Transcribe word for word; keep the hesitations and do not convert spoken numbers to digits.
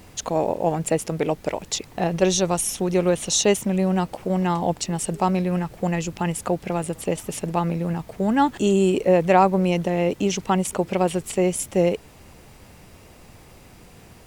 ovom cestom bilo proći. Država sudjeluje sa šest milijuna kuna, općina sa dva milijuna kuna i županijska uprava za ceste sa dva milijuna kuna i drago mi je da je i županijska uprava za ceste